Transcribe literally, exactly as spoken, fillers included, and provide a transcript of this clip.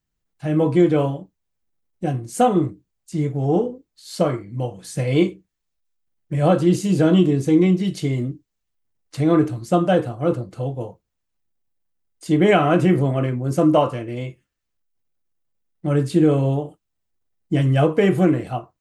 題目叫做人生自古誰無死。未開始思想呢段聖經之前，請我哋同心低頭，一同禱告。慈悲人嘅天父，我哋滿心多謝你。我哋知道人有悲歡離合，